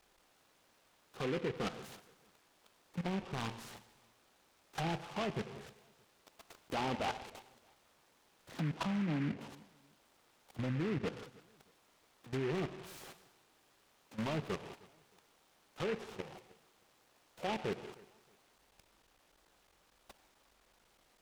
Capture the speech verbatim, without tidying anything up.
politicized, bypassed, archived, dieback, component, maneuver, nuance, muzzle, hurtful, property.